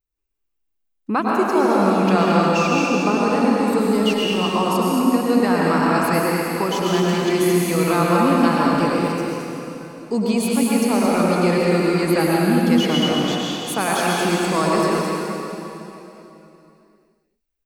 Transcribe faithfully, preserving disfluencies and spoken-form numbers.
وقتی تارا نوجوان شد، برادر بزرگش او را آزاد می‌داد و در معرض خشونت جسمی و روانی قرار گرفت. او گیس‌های تارا را می‌گرفت و روی زمین می‌کشاندش، سرش را توی توالت